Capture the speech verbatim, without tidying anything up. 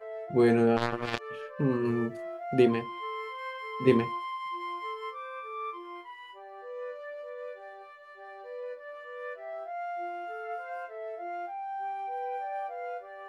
Bueno, a ver, mm, dime, dime.